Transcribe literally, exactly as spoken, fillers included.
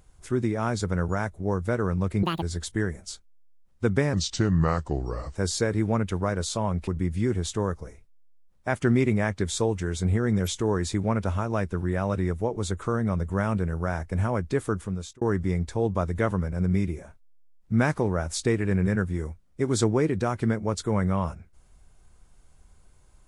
through the eyes of an Iraq War veteran looking back at his experience. The band's Tim McElrath has said he wanted to write a song that would be viewed historically. After meeting active soldiers and hearing their stories, he wanted to highlight the reality of what was occurring on the ground in Iraq and how it differed from the story being told by the government and the media. McElrath stated in an interview, "It was a way to document what's going on.